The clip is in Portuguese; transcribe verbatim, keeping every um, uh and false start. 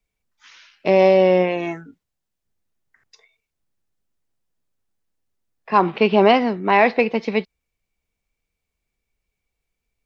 É... Calma, o que que é mesmo? Maior expectativa de...